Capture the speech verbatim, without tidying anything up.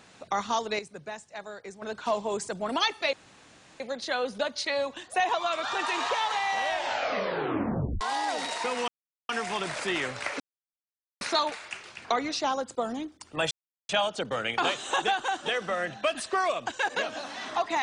Our holidays, the best ever, is one of the co-hosts of one of my favorite shows, The Chew. Say hello to Clinton Kelly. Hey. So wonderful to see you. So, are your shallots burning? My shallots are burning. They, they're burned, but screw them. Yeah. Okay.